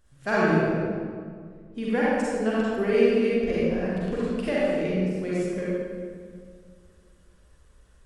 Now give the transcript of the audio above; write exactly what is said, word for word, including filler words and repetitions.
Valuable. He wrapped the nut gravely in paper and put it carefully in his waistcoat.